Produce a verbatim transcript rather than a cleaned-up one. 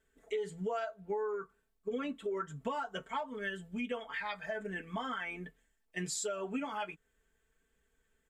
is what we're going towards. But the problem is we don't have heaven in mind, and so we don't have